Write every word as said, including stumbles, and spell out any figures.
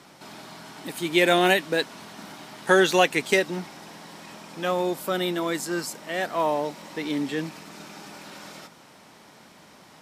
if you get on it, but purrs like a kitten. No funny noises at all, the engine.